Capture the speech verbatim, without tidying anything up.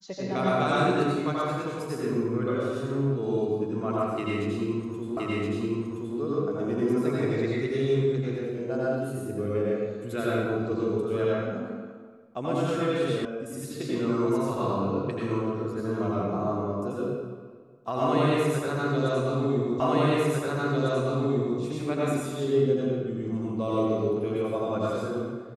E, ben, ben de ilk başta çok sevindim. Böyle aşırı mutlu oldum. Dedim artık geleceğim kurtuldu, geleceğim kurtuldu. Hani benim zaten gelecekteki en büyük hedeflerimden birisi böyle güzel bir noktada oturacak. Ama şöyle bir şey, İsviçre inanılmaz pahalı. Benim orada kuzenim var, bana anlattı. Almanya'ya sakatan gazdan uygun. Almanya'ya sakatan gazdan uygun. Şimdi ben İsviçre'ye gidelim, büyük umutlarla oturuyor falan başladım.